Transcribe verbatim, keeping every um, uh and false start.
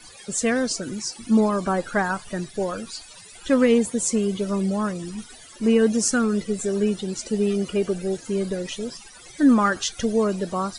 the Saracens, more by craft and force, to raise the siege of Amorium, Leo disowned his allegiance to the incapable Theodosius and marched toward the Bosphorus.